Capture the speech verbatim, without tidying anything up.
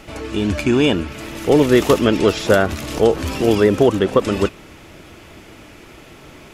in Q N. All of the equipment was, uh, all, all the important equipment was